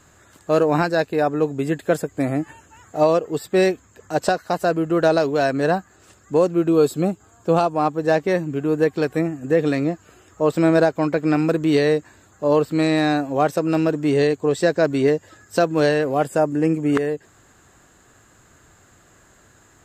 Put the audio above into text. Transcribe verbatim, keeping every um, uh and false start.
और वहाँ जाके आप लोग विजिट कर सकते हैं। और उस पर अच्छा खासा वीडियो डाला हुआ है मेरा, बहुत वीडियो है उसमें, तो आप वहाँ पे जाके वीडियो देख लेते हैं देख लेंगे। और उसमें मेरा कॉन्टैक्ट नंबर भी है और उसमें व्हाट्सअप नंबर भी है, क्रोशिया का भी है, सब है, व्हाट्सअप लिंक भी है।